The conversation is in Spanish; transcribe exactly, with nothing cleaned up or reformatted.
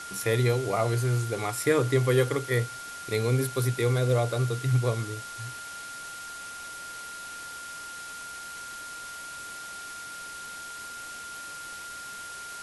¿En serio? Wow, eso es demasiado tiempo. Yo creo que ningún dispositivo me ha durado tanto tiempo a mí.